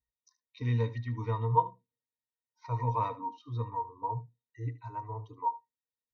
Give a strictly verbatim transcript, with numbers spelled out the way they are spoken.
Quel est l'avis du Gouvernement ? Favorable au sous-amendement et à l'amendement.